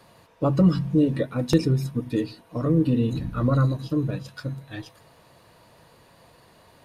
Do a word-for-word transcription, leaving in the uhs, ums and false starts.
Бадам хатныг ажил үйлс бүтээх, орон гэрийг амар амгалан байлгахад айлтгав.